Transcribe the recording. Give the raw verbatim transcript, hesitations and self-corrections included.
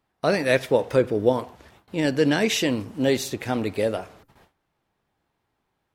I think that's what people want. You know, the nation needs to come together.